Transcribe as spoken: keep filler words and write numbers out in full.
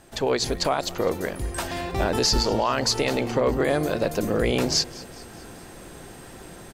Toys for Tots program. Uh, this is a long-standing program uh, that the Marines